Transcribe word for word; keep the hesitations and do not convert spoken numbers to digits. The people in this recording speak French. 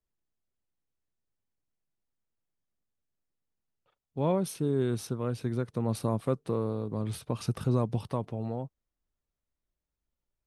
Ouais, ouais, c'est, c'est vrai, c'est exactement ça. En fait, euh, ben, le sport, c'est très important pour moi.